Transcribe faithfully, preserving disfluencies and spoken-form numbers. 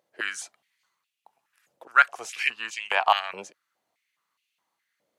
who's recklessly using their arms